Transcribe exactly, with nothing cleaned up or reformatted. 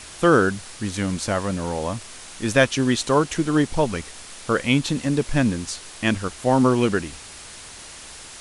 Third, resumed Savonarola, is that you restore to the Republic her ancient independence and her former liberty.